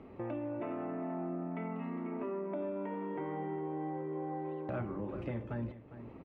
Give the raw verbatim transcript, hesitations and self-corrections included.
Overall, I can't find